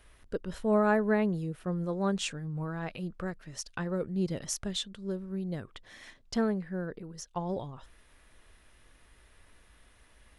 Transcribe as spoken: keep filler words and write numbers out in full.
But before I rang you from the lunchroom where I ate breakfast, I wrote Nita a special delivery note, telling her it was all off.